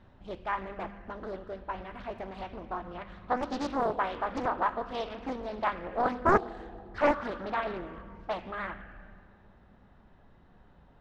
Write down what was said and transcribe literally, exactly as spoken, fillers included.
เหตุการณ์มันแบบบังเอิญเกินไปนะถ้าใครจะมาแฮกหนูตอนนี้เพราะเมื่อกี้ที่โทรไปตอนที่บอกว่าโอเคงั้นคืนเงินกันหนูโอนปุ๊บเข้าเพจไม่ได้เลยแปลกมาก